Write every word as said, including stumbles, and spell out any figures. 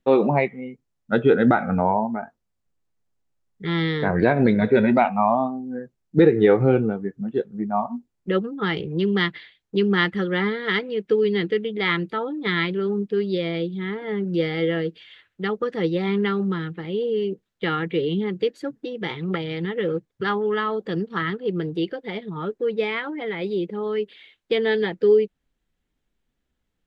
tôi cũng hay nói chuyện với bạn của nó mà, Ừ, cảm giác mình nói chuyện với bạn nó biết được nhiều hơn là việc nói chuyện với nó. đúng rồi. Nhưng mà nhưng mà thật ra hả, như tôi nè, tôi đi làm tối ngày luôn, tôi về hả, về rồi đâu có thời gian đâu mà phải trò chuyện hay tiếp xúc với bạn bè nó được. Lâu lâu thỉnh thoảng thì mình chỉ có thể hỏi cô giáo hay là cái gì thôi. Cho nên là tôi